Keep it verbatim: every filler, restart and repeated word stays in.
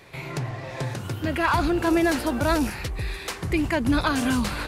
Nag-aahon kami ng sobrang tingkad ng araw.